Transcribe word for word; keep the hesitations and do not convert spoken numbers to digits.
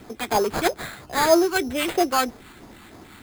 একটা collection, all over ড্রেসে gorgeous